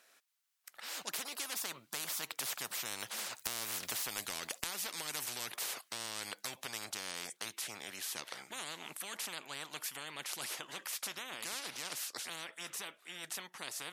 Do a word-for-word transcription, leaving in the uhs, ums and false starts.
Well, can you give us a basic description of the synagogue as it might have looked on opening day, eighteen eighty-seven? Well, unfortunately, it looks very much like it looks today. Good, yes. Uh, it's, uh, it's impressive.